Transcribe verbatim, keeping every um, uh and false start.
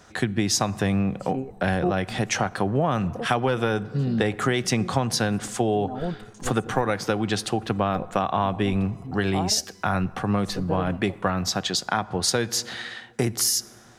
could be something uh, like HeadTracker One. However, mm. they're creating content for for the products that we just talked about that are being released and promoted by big brands such as Apple. So it's it's